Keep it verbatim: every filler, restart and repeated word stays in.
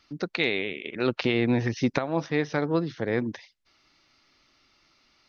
Siento que lo que necesitamos es algo diferente.